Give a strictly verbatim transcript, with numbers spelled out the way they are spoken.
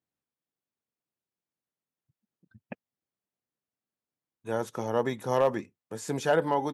جهاز كهربي كهربي بس مش عارف موجود